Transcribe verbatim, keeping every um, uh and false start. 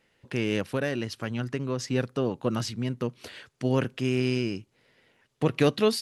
que fuera del español tengo cierto conocimiento porque, porque otros